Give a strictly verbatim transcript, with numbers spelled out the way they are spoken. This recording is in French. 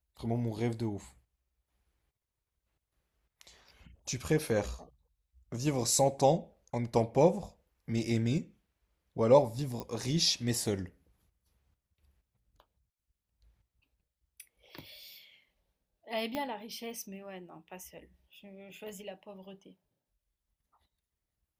Vraiment mon rêve de ouf. Tu préfères vivre cent ans en étant pauvre, mais aimé, ou alors vivre riche, mais seul? Elle est bien la richesse, mais ouais, non, pas seule. Je choisis la pauvreté.